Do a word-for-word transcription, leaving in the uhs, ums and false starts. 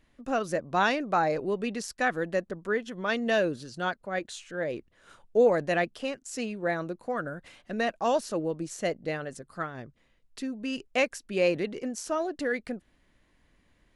Suppose that by and by it will be discovered that the bridge of my nose is not quite straight, or that I can't see round the corner, and that also will be set down as a crime, to be expiated in solitary confinement.